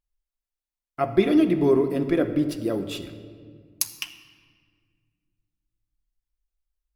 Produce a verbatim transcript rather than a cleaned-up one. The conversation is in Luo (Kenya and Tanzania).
Abiriyo nyadiboro en piero abich gi auchiel.